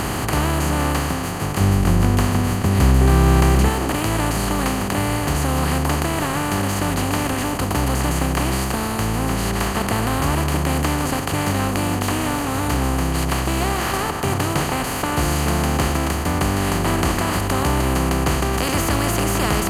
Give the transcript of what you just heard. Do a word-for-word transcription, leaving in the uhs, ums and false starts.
Eles são essenciais